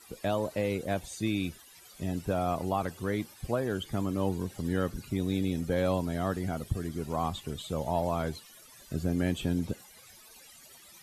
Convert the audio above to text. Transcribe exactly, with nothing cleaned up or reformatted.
L A F C. And uh, a lot of great players coming over from Europe, and Chiellini and Bale, and they already had a pretty good roster. So all eyes, as I mentioned,